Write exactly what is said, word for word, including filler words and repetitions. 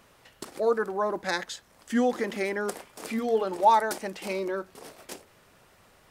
ordered a Rotopax fuel container, fuel and water container,